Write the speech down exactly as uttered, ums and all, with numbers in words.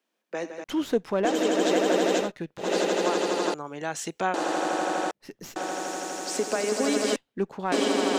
Bah, tout ce poids-là, j'avais pas le choix que de prendre ce courage. Non, mais là, c'est pas... C'est c'est pas héroïque, le courage.